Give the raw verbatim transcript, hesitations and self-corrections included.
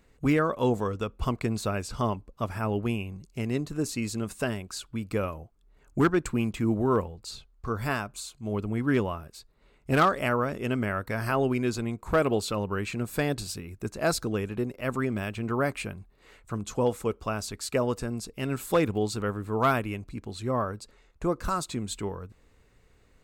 We are over the pumpkin-sized hump of Halloween, and into the season of thanks we go. We're between two worlds, perhaps more than we realize. In our era in America, Halloween is an incredible celebration of fantasy that's escalated in every imagined direction, from twelve-foot plastic skeletons and inflatables of every variety in people's yards to a costume store